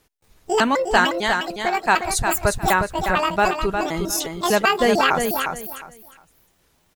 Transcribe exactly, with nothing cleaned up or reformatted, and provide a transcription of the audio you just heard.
La montagna cade sul spartiacque tra Val Turnense e la Valle dei Castri.